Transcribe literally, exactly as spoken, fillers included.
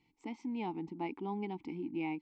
Set in the oven to bake long enough to heat the egg.